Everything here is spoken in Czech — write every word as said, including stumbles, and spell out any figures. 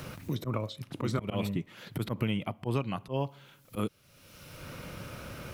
Spojistné události. Spojistné události. Spojistné plnění. A pozor na to,